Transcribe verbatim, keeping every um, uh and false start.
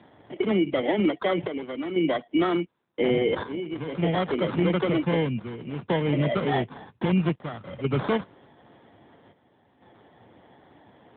מדרום לקלט הלבנונים בעצמם, אנחנו רק תחזים בצפון, יש פה הרי כן זה כך, ובסוף